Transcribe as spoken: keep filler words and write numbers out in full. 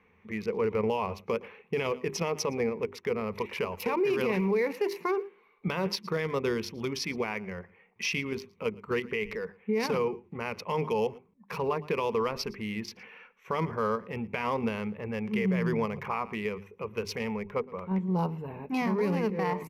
that would have been lost. But, you know, it's not something that looks good on a bookshelf. Tell me really, again, where's this from? Matt's grandmother is Lucy Wagner. She was a great baker. Yeah. So Matt's uncle collected all the recipes from her and bound them and then gave mm. everyone a copy of, of this family cookbook. I love that. Yeah, I really the do. Best.